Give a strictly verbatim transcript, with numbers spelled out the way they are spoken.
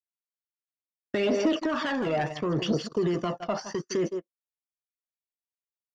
Beth yw'r gwahaniaeth rhwng trosglwyddo positif